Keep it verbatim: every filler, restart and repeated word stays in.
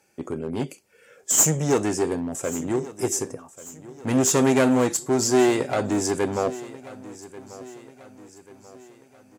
économiques, subir des événements familiaux, et cetera. Mais nous sommes également exposés à des événements